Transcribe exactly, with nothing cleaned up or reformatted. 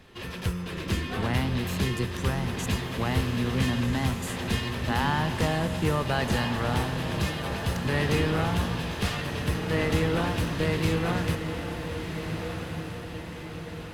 When you feel depressed, when you're in a mess, pack up your bags and run. Baby run, baby run, baby run.